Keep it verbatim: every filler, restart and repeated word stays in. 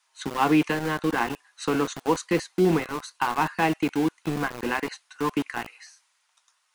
Su hábitat natural son los bosques húmedos a baja altitud y manglares tropicales.